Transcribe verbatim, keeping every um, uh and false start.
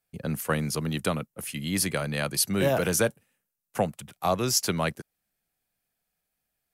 and friends? I mean, you've done it a few years ago now, this move, yeah. but has that prompted others to make the